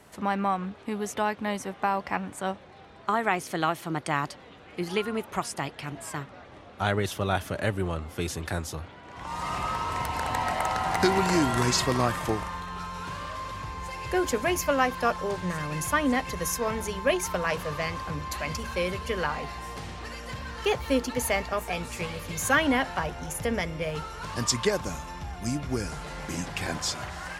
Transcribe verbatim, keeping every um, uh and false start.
for my mum, who was diagnosed with bowel cancer. I Raise for Life for my dad, who's living with prostate cancer. I Raise for Life for everyone facing cancer. Who will you raise for life for? Go to race for life dot org now and sign up to the Swansea Race for Life event on the twenty-third of July. Get thirty percent off entry if you sign up by Easter Monday. And together, we will beat cancer.